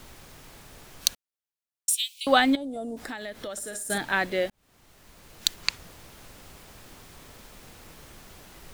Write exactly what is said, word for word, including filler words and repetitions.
Siwa nye nyɔnu kalẽtɔ sesẽ aɖe.